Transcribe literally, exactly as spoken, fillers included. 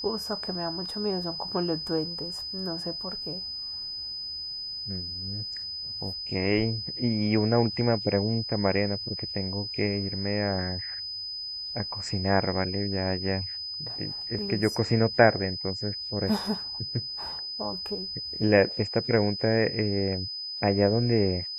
Uso que me da mucho miedo son como los duendes, no sé por qué. Mm, ok. Y una última pregunta, Mariana, porque tengo que irme a, a cocinar, ¿vale? Ya, ya. Eh, Es que yo Listo. cocino tarde, entonces por eso. Ok. La- esta pregunta, eh, allá donde